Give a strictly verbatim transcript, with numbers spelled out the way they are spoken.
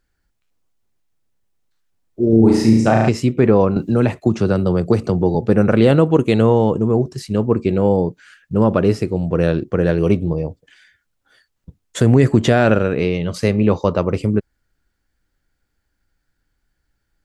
Uy, sí, sabes que sí, pero n- no la escucho tanto, me cuesta un poco. Pero en realidad no porque no, no me guste, sino porque no, no me aparece como por el, por el algoritmo, digamos. Soy muy de escuchar, eh, no sé, Milo J, por ejemplo.